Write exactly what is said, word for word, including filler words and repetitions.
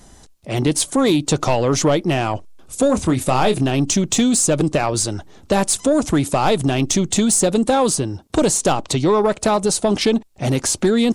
And it's free to callers right now. four three five, nine two two, seven thousand. That's four three five, nine two two, seven thousand. Put a stop to your erectile dysfunction and experience